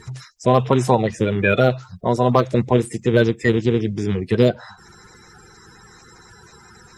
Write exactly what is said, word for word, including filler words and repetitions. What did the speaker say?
Sonra polis olmak istedim bir ara. Ondan sonra baktım polislikte birazcık tehlikeli gibi bizim ülkede.